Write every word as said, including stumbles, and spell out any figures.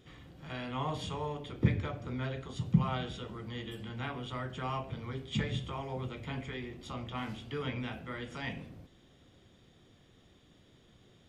and also to pick up the medical supplies that were needed, and that was our job, and we chased all over the country, sometimes doing that very thing.